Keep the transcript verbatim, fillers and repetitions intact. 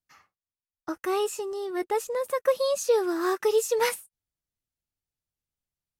お返しに私の作品集をお送りします。